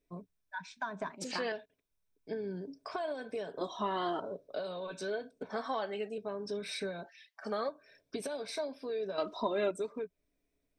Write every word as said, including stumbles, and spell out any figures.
大师大讲一下。就是嗯，快乐点的话，呃，我觉得很好玩的一个地方就是，可能比较有胜负欲的朋友就会